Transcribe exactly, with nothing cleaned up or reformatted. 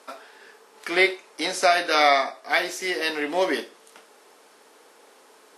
Click inside the I C and remove it.